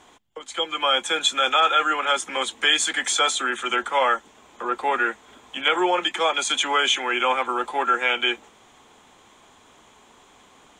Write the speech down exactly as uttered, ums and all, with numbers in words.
It's come to my attention that not everyone has the most basic accessory for their car, a recorder. You never want to be caught in a situation where you don't have a recorder handy.